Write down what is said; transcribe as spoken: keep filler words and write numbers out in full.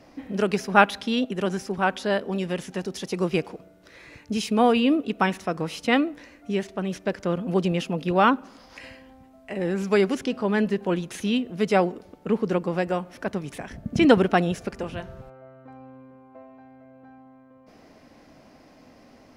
Drogie słuchaczki i drodzy słuchacze Uniwersytetu Trzeciego Wieku. Dziś moim i Państwa gościem jest pan inspektor Włodzimierz Mogiła z Wojewódzkiej Komendy Policji, Wydział Ruchu Drogowego w Katowicach. Dzień dobry, panie inspektorze.